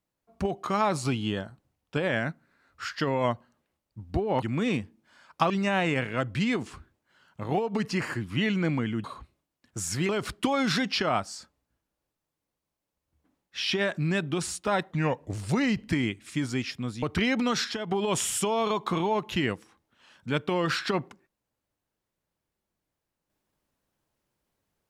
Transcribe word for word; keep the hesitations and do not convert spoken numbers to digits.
показує те, що Бог ми звільняє рабів, робить їх вільними людьми. Але в той же час ще недостатньо вийти фізично з. Потрібно ще було сорок років для того, щоб